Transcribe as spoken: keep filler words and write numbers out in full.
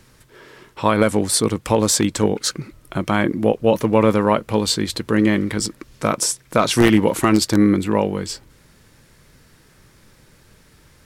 high-level sort of policy talks about what what the what are the right policies to bring in, because that's that's really what Frans Timmermans' role is.